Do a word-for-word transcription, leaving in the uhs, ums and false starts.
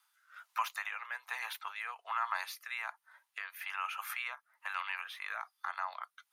Posteriormente estudió una maestría en filosofía en la Universidad Anáhuac.